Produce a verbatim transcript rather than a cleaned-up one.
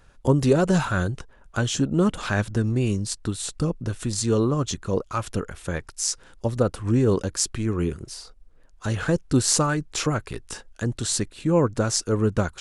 On the other hand, I should not have the means to stop the physiological after effects of that real experience. I had to sidetrack it and to secure thus a reduction.